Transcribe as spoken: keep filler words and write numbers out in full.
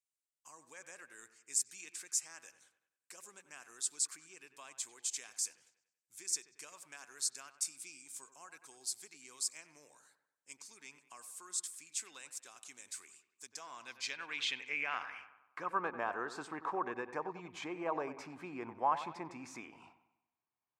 Our web editor is Beatrix Haddon. Government Matters was created by George Jackson. Visit gov matters dot t v for articles, videos, and more, including our first feature-length documentary, The Dawn of Generation A I. Government Matters is recorded at W J L A T V in Washington, D C